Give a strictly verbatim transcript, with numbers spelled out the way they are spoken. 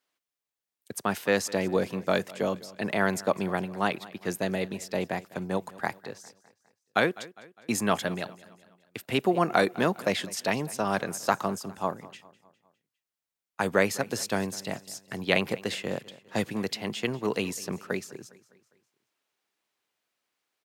It's my first day working both jobs, and Erin's got me running late because they made me stay back for milk practice. Oat is not a milk. If people want oat milk, they should stay inside and suck on some porridge. I race up the stone steps and yank at the shirt, hoping the tension will ease some creases.